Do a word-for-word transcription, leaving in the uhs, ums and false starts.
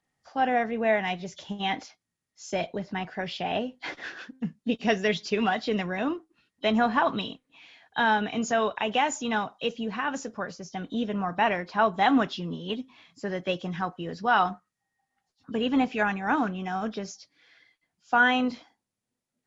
clutter everywhere and I just can't sit with my crochet because there's too much in the room, then he'll help me. Um, and so I guess, you know, if you have a support system, even more better, tell them what you need so that they can help you as well. But even if you're on your own, you know, just find